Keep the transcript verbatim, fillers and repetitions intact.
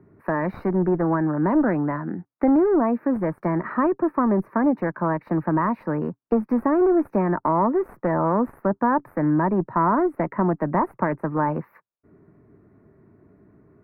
Fuss shouldn't be the one remembering them. The new life-resistant, high-performance furniture collection from Ashley is designed to withstand all the spills, slip-ups, and muddy paws that come with the best parts of life.